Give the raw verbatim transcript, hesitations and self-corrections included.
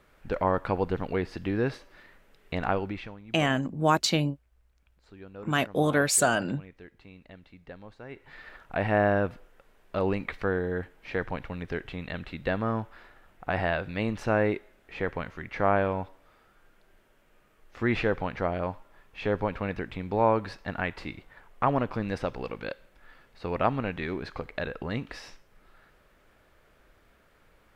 There are a couple different ways to do this, and I will be showing you. And watching so you'll notice my older son twenty thirteen M T demo site, I have a link for SharePoint twenty thirteen M T demo. I have main site, SharePoint free trial, free SharePoint trial, SharePoint twenty thirteen blogs, and I T. I want to clean this up a little bit. So what I'm going to do is click edit links.